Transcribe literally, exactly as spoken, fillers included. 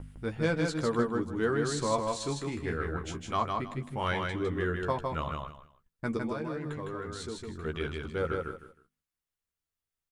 The head is covered with very soft, silky hair which should not be confined to a mere top knot, and the lighter in color and silkier it is, the better.